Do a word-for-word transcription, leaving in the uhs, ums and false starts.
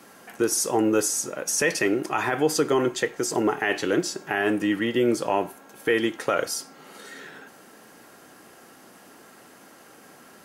this on this uh, setting, I have also gone and checked this on my Agilent, and the readings are fairly close.